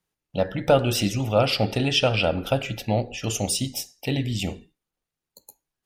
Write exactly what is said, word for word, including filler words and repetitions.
La plupart de ses ouvrages sont téléchargeables gratuitement sur son site Télévision.